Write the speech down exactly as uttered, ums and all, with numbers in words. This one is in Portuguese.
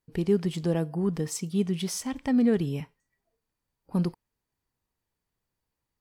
período de dor aguda seguido de certa melhoria. Quando